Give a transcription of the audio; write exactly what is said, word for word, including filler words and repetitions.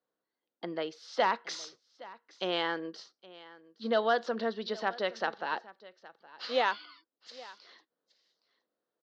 and they sex, and, and you know what? Sometimes we just have to accept that. Yeah. Yeah.